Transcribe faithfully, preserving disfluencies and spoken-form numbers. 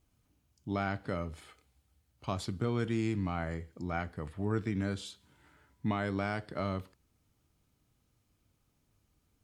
lack of possibility, my lack of worthiness, my lack of